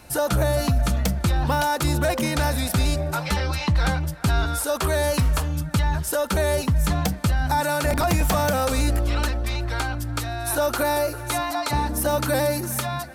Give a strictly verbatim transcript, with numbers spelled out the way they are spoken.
So crazy, my heart is breaking as we speak. I'm getting weaker. Uh, so crazy, so crazy. I don't let call you for a week. You don't let me, girl. So crazy, so crazy.